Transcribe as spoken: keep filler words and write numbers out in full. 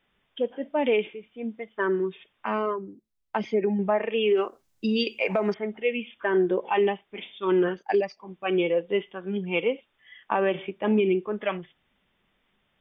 ¿Qué te parece si empezamos a, um, hacer un barrido y eh, vamos a entrevistando a las personas, a las compañeras de estas mujeres, a ver si también encontramos